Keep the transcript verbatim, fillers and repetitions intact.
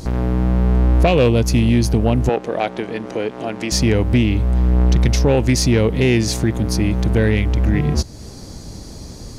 Follow lets you use the one volt per octave input on V C O B to control V C O A's frequency to varying degrees.